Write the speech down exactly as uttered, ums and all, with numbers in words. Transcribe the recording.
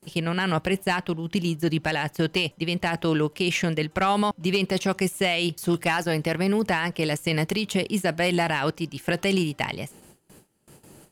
che non hanno apprezzato l'utilizzo di Palazzo Te, diventato location del promo Diventa ciò che sei. Sul caso è intervenuta anche la senatrice Isabella Rauti di Fratelli d'Italia.